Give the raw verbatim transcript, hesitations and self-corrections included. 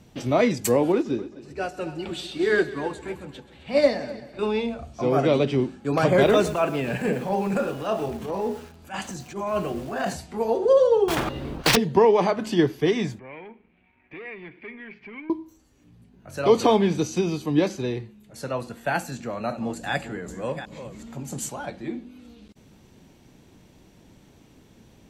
It's nice, bro. What is it? Just got some new shears, bro. Straight from Japan. Feel me? So we gotta let you. Yo, my haircut's about to be a whole nother level, bro. Fastest draw in the West, bro. Woo! Hey, bro, what happened to your face, bro? Damn, your fingers too? I said Don't I tell the, me it's the scissors from yesterday. I said I was the fastest draw, not the most accurate, bro. Oh, come some slack, dude.